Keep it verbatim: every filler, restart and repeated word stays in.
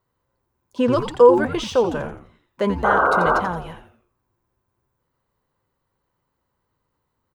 He looked over his shoulder, then back to Natalia.